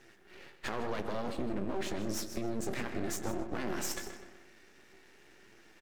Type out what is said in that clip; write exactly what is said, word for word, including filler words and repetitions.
However, like all human emotions, feelings of happiness don't last.